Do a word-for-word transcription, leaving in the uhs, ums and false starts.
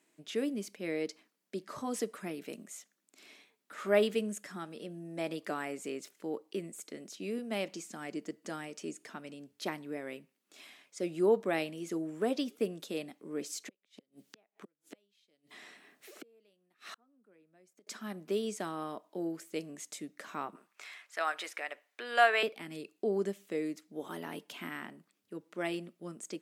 during this period because of cravings. Cravings come in many guises. For instance, you may have decided the diet is coming in January. So your brain is already thinking restriction, deprivation, feeling hungry. Most of the time, these are all things to come. So I'm just going to blow it and eat all the foods while I can. Your brain wants to